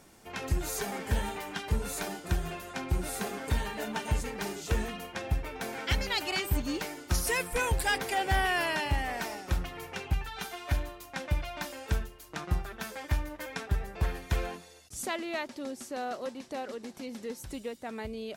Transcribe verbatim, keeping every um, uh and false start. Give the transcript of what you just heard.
Salut à tous, euh, auditeurs, auditrices de Studio Tamani.